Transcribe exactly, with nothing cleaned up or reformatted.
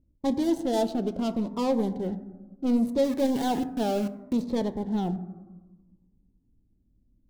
I dare say I shall be coughing all winter, and instead of going out with Charlie, be shut up at home.